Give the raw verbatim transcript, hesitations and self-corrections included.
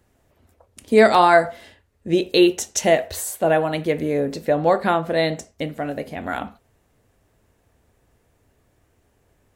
Here are the eight tips that I want to give you to feel more confident in front of the camera.